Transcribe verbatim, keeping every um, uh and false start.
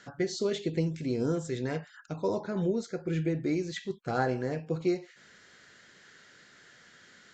pessoas que têm crianças, né, a colocar música para os bebês escutarem, né? Porque